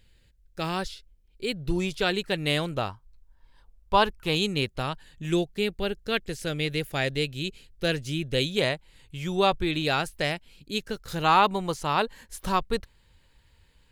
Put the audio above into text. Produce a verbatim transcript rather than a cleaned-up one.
काश एह् दूई चाल्ली कन्नै होंदा, पर केईं नेता लोकें पर घट्ट समें दे फायदे गी तरजीह् देइयै युवा पीढ़ी आस्तै इक खराब मसाल स्थापत...